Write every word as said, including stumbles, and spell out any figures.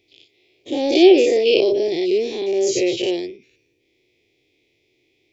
They recently opened a new Hummus restaurant